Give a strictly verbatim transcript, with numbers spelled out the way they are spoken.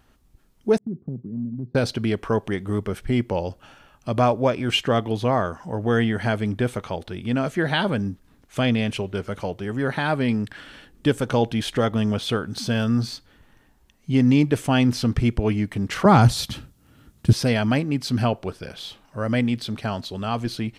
with the appropriate, this has to be appropriate group of people, about what your struggles are or where you're having difficulty. You know, if you're having financial difficulty, or if you're having difficulty struggling with certain sins, you need to find some people you can trust to say, I might need some help with this, or I might need some counsel. Now, obviously,